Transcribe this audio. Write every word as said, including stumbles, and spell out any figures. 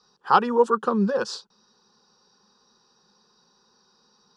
How do you overcome this?